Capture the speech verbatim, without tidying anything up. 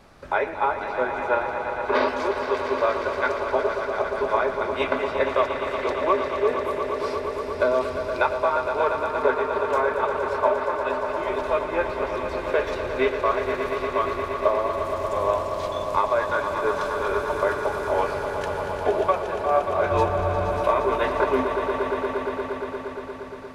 Eigenartig, weil dieser Fluss sozusagen das ganze Wochenende abzureißen, angeblich etwa um vier Uhr ähm, Nachbarn wurden über den totalen Abriss auch schon recht früh informiert, dass sie zufällig nebenbei hier nicht jemand äh, äh, Arbeiter dieses äh, vom Balkonhaus beobachtet haben, also war wohl recht früh.